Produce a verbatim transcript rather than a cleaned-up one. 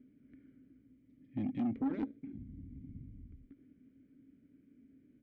and import it.